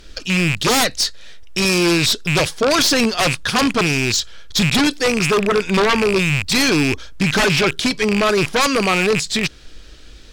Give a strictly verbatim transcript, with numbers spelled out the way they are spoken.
you get is the forcing of companies to do things they wouldn't normally do because you're keeping money from them on an institution